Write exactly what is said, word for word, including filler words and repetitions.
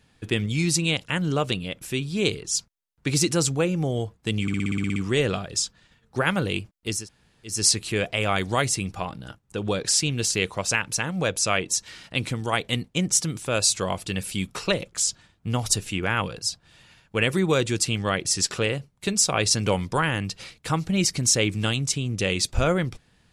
I've been using it and loving it for years because it does way more than you, you realize. Grammarly is a, is a secure A I writing partner that works seamlessly across apps and websites and can write an instant first draft in a few clicks, not a few hours. When every word your team writes is clear, concise, and on brand, companies can save nineteen days per employee